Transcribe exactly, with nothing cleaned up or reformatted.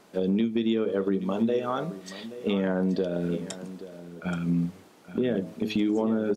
a new video every Monday on, and uh, um, yeah, if you want to